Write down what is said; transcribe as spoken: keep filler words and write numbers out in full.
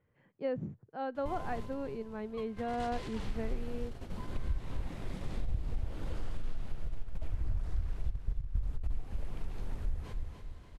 Yes, uh, the work I do in my major is very